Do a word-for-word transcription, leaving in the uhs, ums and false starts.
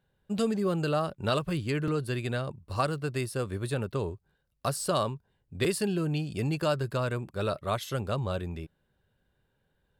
పంతొమ్మిది వందల నలభై ఏడులో జరిగిన భారతదేశ విభజనతో అస్సాం దేశంలోని ఎన్నికాధికారం గల రాష్ట్రంగా మారింది.